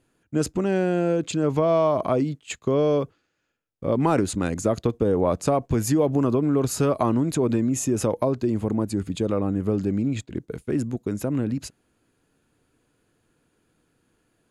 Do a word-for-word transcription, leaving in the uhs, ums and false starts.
Ne spune cineva aici că, Marius mai exact, tot pe WhatsApp, ziua bună domnilor, să anunți o demisie sau alte informații oficiale la nivel de miniștri pe Facebook înseamnă lipsă